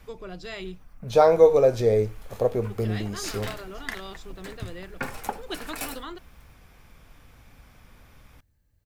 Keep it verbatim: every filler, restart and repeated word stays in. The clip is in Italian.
Django con la J. Django con la J, è proprio okay, bellissimo. Guarda, allora andrò assolutamente a vederlo. Comunque ti faccio una domanda.